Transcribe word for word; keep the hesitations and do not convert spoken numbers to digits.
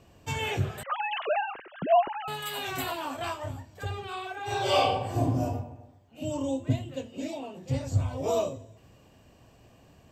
Murupen geni on desa.